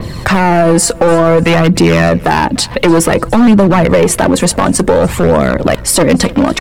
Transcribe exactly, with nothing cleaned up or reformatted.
cause, or the idea that it was like only the white race that was responsible for like certain technological